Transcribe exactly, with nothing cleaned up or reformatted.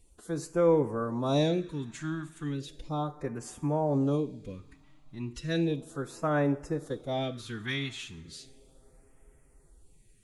Breakfast over, my uncle drew from his pocket a small notebook intended for scientific observations.